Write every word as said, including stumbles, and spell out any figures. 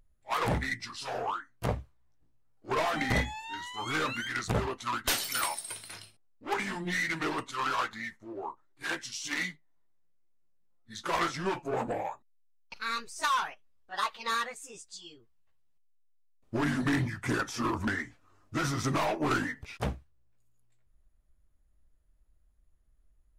I don't need your sorry. What I need is for him to get his military discount. What do you need a military I D for? Can't you see? He's got his uniform on. I'm sorry, but I cannot assist you. What do you mean you can't serve me? This is an outrage.